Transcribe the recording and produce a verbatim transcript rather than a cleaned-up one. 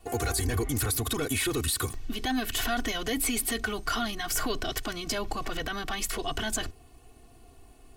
Operacyjnego Infrastruktura i Środowisko. Witamy w czwartej audycji z cyklu Kolej na Wschód. Od poniedziałku opowiadamy Państwu o pracach